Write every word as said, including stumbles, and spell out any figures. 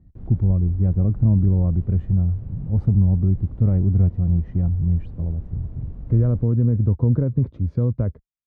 kupovali viac elektromobilov, aby prešli na osobnú mobilitu, ktorá je udržateľnejšia než spaľovacie motory. Keď ale pôjdeme do konkrétnych čísel, tak